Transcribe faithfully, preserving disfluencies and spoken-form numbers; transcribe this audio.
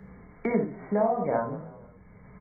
utslagen